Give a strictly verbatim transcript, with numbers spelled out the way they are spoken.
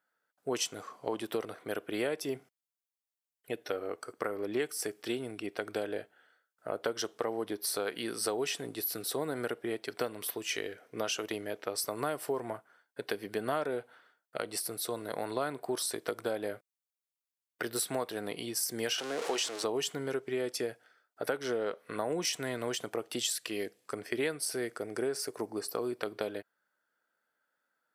очных аудиторных мероприятий. Это, как правило, лекции, тренинги и так далее. А также проводятся и заочные, дистанционные мероприятия. В данном случае в наше время это основная форма. Это вебинары, дистанционные онлайн-курсы и так далее. Предусмотрены и смешанные очно-заочные мероприятия, а также научные, научно-практические конференции, конгрессы, круглые столы и так далее.